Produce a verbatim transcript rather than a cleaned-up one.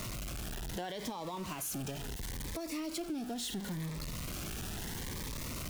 داره تاوان پس میده. با تعجب نگاش میکنم.